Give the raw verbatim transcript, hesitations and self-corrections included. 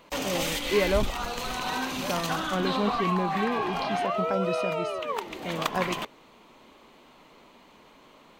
Euh, et alors, c'est un, un logement qui est meublé et qui s'accompagne de services euh, avec